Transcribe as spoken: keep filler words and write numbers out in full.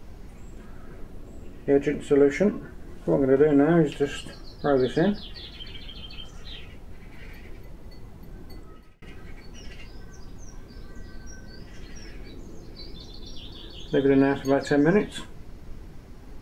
detergent solution. What I'm going to do now is just throw this in. Leave it in there for about ten minutes.